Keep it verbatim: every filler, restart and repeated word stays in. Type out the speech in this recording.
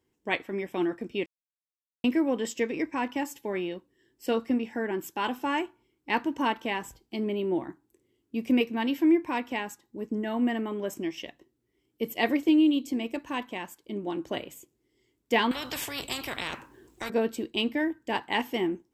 right from your phone or computer. Anchor will distribute your podcast for you so it can be heard on Spotify, Apple Podcast, and many more. You can make money from your podcast with no minimum listenership. It's everything you need to make a podcast in one place. Download the free Anchor app or go to anchor dot f m